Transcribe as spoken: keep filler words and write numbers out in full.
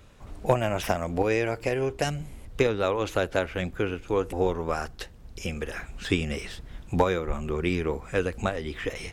Onnan aztán a Bolyéra kerültem, például osztálytársaim között volt Horváth Imre, színész, Bajor Andor író, ezek már egyik se